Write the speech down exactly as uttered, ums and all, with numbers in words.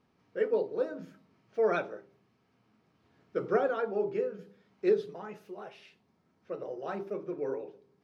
They will live forever. The bread I will give is my flesh for the life of the world.